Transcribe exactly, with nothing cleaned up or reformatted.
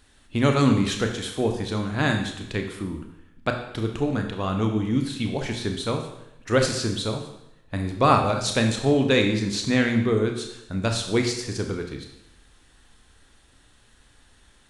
He not only stretches forth his own hands to take food, but to the torment of our noble youths he washes himself, dresses himself, and his barber spends whole days in snaring birds and thus wastes his abilities.